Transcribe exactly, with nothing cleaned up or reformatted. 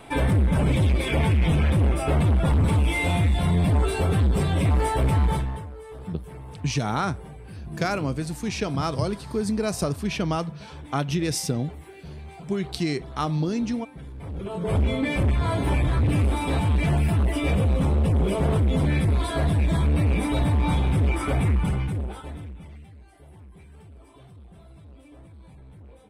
Já. Cara, uma vez eu fui chamado, olha que coisa engraçada, fui chamado à direção porque a mãe de uma...